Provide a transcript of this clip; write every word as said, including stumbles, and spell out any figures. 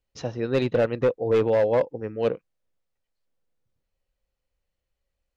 sensación de literalmente o bebo agua o me muero.